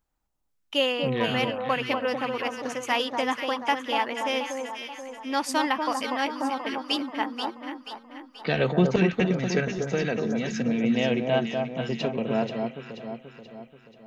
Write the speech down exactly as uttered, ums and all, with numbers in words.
que comer, por ejemplo, esa hamburguesa. Entonces ahí te das cuenta que a veces no son las cosas, no es como te lo pintan, ¿no? Claro, justo ahorita que mencionas esto de la comida, se me viene ahorita, me has hecho acordar